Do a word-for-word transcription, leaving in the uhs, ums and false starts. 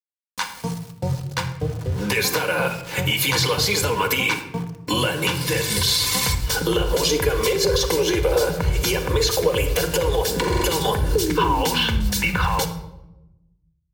Des d'ara i fins les sis del matí, la nit Dance. La música més exclusiva i amb més qualitat del món. Del món. House, Deep House.